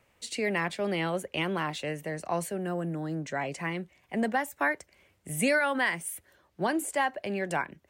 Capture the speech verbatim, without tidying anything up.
to your natural nails and lashes. There's also no annoying dry time. And the best part, zero mess. One step and you're done.